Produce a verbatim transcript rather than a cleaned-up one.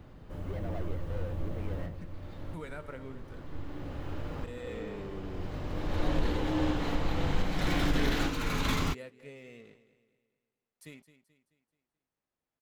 Buena pregunta. Eh, diría que sí, sí, sí.